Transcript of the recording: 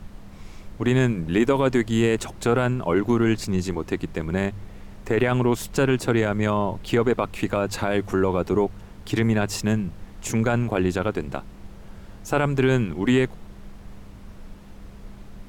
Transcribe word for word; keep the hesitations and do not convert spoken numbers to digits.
우리는 리더가 되기에 적절한 얼굴을 지니지 못했기 때문에 대량으로 숫자를 처리하며 기업의 바퀴가 잘 굴러가도록 기름이나 치는 중간 관리자가 된다. 사람들은 우리의